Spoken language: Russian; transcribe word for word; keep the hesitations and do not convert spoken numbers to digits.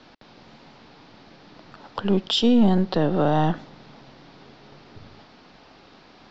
включи нтв